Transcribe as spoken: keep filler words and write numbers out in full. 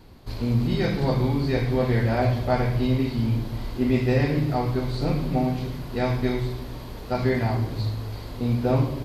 Envia a tua luz e a tua verdade para que me guiem e me levem ao teu santo monte e aos teus tabernáculos. Então